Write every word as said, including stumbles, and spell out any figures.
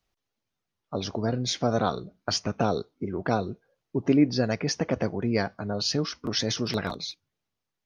Els governs federal, estatal i local utilitzen aquesta categoria en els seus processos legals.